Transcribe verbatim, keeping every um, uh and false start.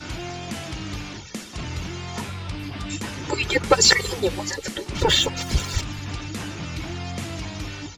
Выйдет последним, вот это тут пошел.